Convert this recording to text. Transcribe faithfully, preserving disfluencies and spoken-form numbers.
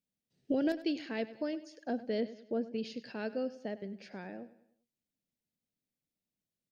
One of the high points of this was the Chicago Seven trial.